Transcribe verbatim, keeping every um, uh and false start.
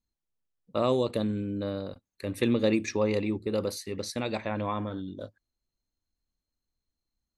اه هو كان كان فيلم غريب شويه ليه وكده، بس بس نجح يعني وعمل.